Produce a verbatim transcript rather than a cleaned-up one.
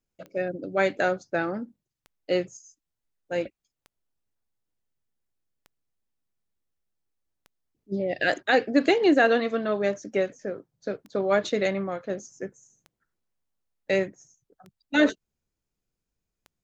uh, the White House down. It's like, yeah. I, I, the thing is, I don't even know where to get to to, to watch it anymore because it's it's.